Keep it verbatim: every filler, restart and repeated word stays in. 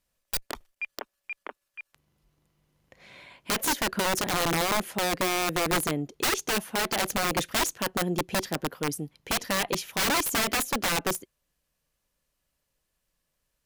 Herzlich willkommen zu einer neuen Folge Wer wir sind. Ich darf heute als meine Gesprächspartnerin die Petra begrüßen. Petra, ich freue mich sehr, dass du da bist.